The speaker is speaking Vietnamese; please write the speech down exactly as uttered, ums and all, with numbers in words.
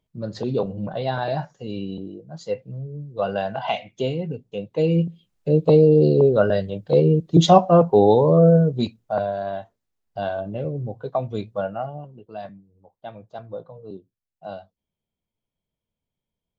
mình sử dụng a i á, thì nó sẽ gọi là nó hạn chế được những cái cái cái gọi là những cái thiếu sót đó của việc mà à, nếu một cái công việc mà nó được làm một trăm phần trăm bởi con người. Ờ,